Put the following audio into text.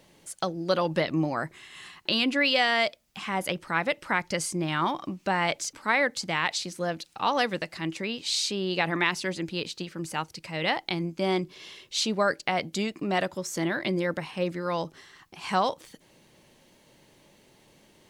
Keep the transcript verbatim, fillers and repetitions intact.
a little bit more. Andrea has a private practice now, but prior to that, she's lived all over the country. She got her master's and P H D from South Dakota, and then she worked at Duke Medical Center in their behavioral health.